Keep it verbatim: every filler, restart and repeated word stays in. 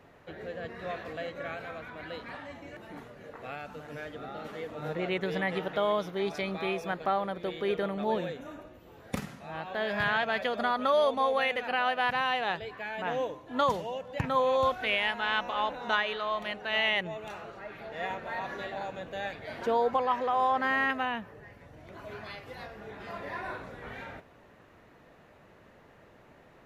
เคยทำจวบเลยชนะนะสมัติเลยว่าตัวนาจะเป็นตัวเรียนรีดีตัวนาจิปโตสปีเชงปีสมัติเป้าในประตูปีตัวหนึ่งมุ้ยเตอร์หายไปโจทนอนโน่โมเวเด็กเราไปได้ป่ะโน่โน่แต่มาปอบไดโลเมนเทนโจบอลโลนะมา